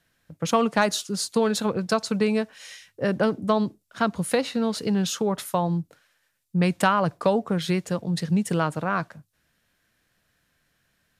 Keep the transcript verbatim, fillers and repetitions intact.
persoonlijkheidsstoornissen, dat soort dingen. Uh, dan, dan gaan professionals in een soort van metalen koker zitten om zich niet te laten raken.